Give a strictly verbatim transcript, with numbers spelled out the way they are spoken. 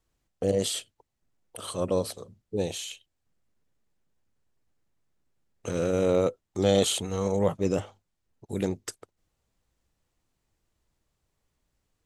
ماشي. خلاص. ماشي. آه ماشي، نروح بده. قول انت.